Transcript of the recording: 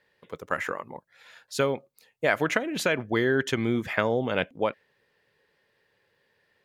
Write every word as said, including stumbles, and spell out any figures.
put the pressure on more. So yeah, if we're trying to decide where to move Helm and at what